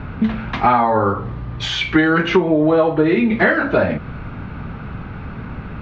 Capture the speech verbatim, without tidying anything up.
our spiritual well-being, everything.